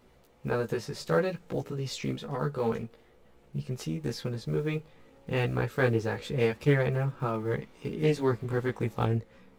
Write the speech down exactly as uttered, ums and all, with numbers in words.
Now that this has started, both of these streams are going. You can see this one is moving, and my friend is actually A F K right now. However, it is working perfectly fine.